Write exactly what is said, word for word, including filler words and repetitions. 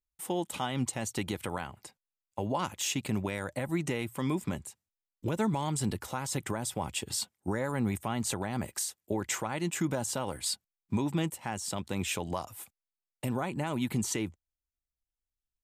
full time-tested gift around. A watch she can wear every day for movement. Whether mom's into classic dress watches, rare and refined ceramics, or tried and true bestsellers, Movement has something she'll love. And right now you can save